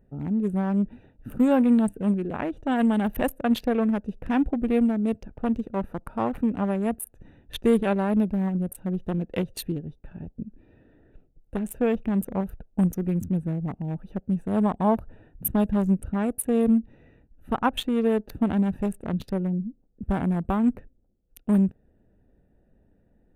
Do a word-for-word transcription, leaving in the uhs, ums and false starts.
Die sagen, früher ging das irgendwie leichter. In meiner Festanstellung hatte ich kein Problem damit, da konnte ich auch verkaufen, aber jetzt stehe ich alleine da und jetzt habe ich damit echt Schwierigkeiten. Das höre ich ganz oft und so ging es mir selber auch. Ich habe mich selber auch zweitausenddreizehn verabschiedet von einer Festanstellung bei einer Bank und